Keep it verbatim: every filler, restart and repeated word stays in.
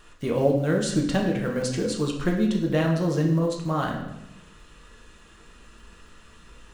The old nurse who tended her mistress was privy to the damsel's inmost mind.